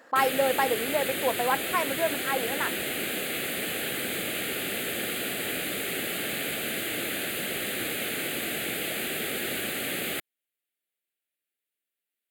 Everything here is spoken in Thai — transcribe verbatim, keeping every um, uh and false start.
ไปเลยไปเดี๋ยวนี้เลยไปตรวจไปวัดไข้มาด้วยมันไออยู่นั่นแหละ